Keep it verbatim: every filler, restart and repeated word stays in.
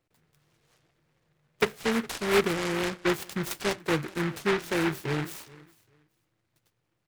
The free trade area was constructed in two phases.